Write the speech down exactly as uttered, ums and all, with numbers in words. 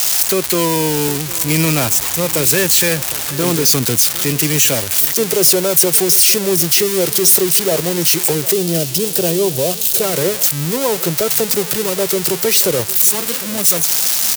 totul minunat. Nota zece. De unde sunteți? Din Timișoara. Impresionați au fost și muzicienii Orchestrei Filarmonicii Oltenia din Craiova, care nu au cântat pentru prima dată într-o peșteră. Foarte frumos.